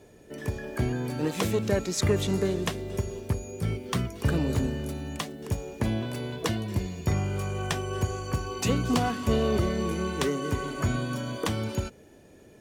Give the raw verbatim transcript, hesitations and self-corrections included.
And if you fit that description, baby, come with me. Take my hand.